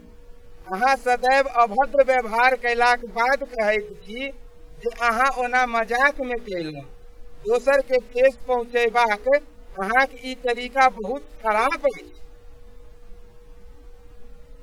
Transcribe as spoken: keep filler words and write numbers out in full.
अहाँ सदैव अभद्र व्यवहार कैलाक बाद कहैत छी जे अहाँ ओना मजाक में केलहुँ। दोसर के ठेस पहुँचेबाक अहाँक ई तरीका बहुत खराब अछि।